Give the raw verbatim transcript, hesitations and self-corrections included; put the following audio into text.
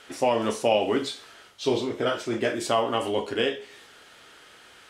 far enough forwards so that we can actually get this out and have a look at it.